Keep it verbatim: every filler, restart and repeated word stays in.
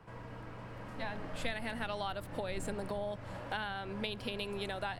Yeah, Shanahan had a lot of poise in the goal, um, maintaining, you know, that